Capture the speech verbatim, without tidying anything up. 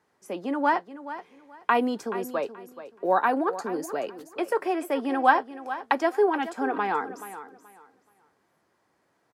say, you know what? You know what? I need to lose need weight. To lose weight. Or I want or to lose want weight. To lose it's okay to it's say, okay you know what? You know what? I definitely want to tone up my arms.